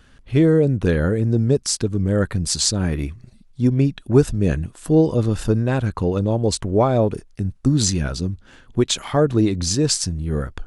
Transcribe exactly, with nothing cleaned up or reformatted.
Here and there, in the midst of American society, you meet with men full of a fanatical and almost wild enthusiasm which hardly exists in Europe.